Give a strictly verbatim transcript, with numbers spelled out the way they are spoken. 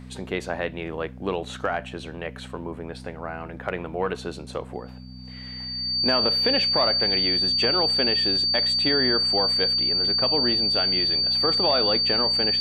just in case I had any like little scratches or nicks from moving this thing around and cutting the mortises and so forth. Now the finished product I'm going to use is General Finishes Exterior four fifty, and there's a couple reasons I'm using this. First of all, I like General Finish